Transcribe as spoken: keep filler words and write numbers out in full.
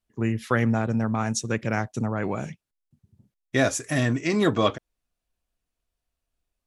frame that in their mind so they can act in the right way. Yes. And in your book,